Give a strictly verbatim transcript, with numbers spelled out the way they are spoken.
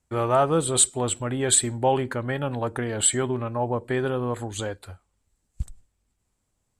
de dades es plasmaria simbòlicament en la creació d'una nova pedra de Rosetta.